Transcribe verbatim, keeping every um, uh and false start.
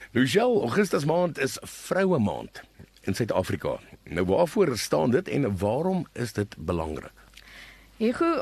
Luciel, Augustus maand is vroue maand in Suid-Afrika. Nou waarvoor staan dit en waarom is dit belangrik? Hugo,